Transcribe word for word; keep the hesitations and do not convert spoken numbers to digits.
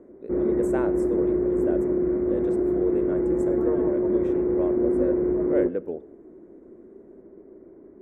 I mean, the sad story is that uh, just before the nineteen seventy-nine revolution, Iran was a very liberal